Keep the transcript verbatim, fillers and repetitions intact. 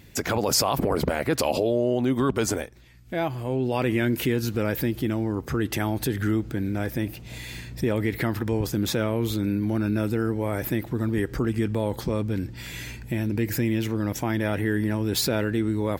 It's a couple of sophomores back. It's a whole new group, isn't it? Yeah, a whole lot of young kids, but I think, you know, we're a pretty talented group, and I think they all get comfortable with themselves and one another. Well, I think we're going to be a pretty good ball club, and and the big thing is we're going to find out here, you know, this Saturday we go